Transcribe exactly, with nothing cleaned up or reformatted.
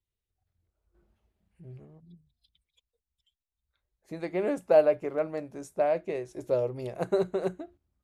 No. Siento que no está, la que realmente está, que es, está dormida.